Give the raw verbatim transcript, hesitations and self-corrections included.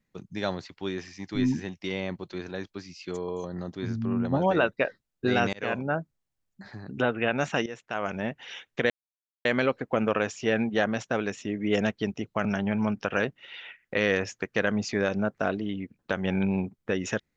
digamos, si pudieses, si tuvieses el tiempo, tuvieses la disposición, no tuvieses problemas No, de, las, ga- de las dinero. ganas, las ganas ahí estaban, ¿eh? Créeme lo que cuando recién ya me establecí bien aquí en Tijuana, un año en Monterrey, este, que era mi ciudad natal y también de ahí cerca